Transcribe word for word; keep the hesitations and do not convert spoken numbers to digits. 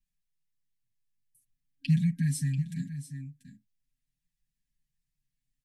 ¿Qué representa?